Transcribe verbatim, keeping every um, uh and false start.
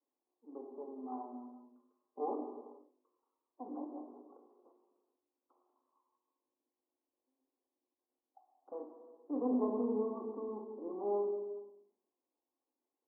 between my old and my younger person. But it is very used to remove